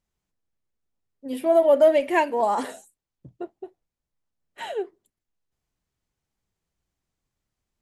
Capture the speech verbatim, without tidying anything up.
你说的我都没看过。